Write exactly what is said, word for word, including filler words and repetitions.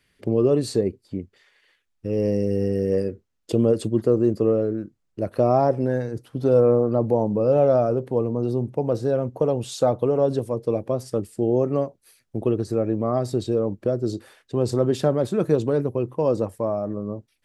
pomodori secchi, e ci ho met- ci ho buttato dentro la, la carne, tutto era una bomba. Allora dopo l'ho mangiato un po', ma c'era ancora un sacco. Allora oggi ho fatto la pasta al forno con quello che c'era rimasto, c'era un piatto, ci ho messo la besciamella, solo che ho sbagliato qualcosa a farlo, no?